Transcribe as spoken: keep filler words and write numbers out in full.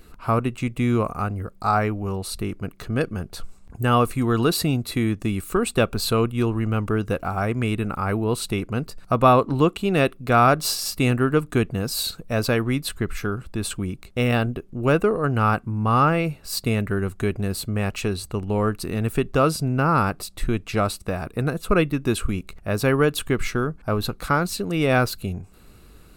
How did you do on your I will statement commitment? Now, if you were listening to the first episode, you'll remember that I made an I will statement about looking at God's standard of goodness as I read Scripture this week, and whether or not my standard of goodness matches the Lord's, and if it does not, to adjust that. And that's what I did this week. As I read Scripture, I was constantly asking,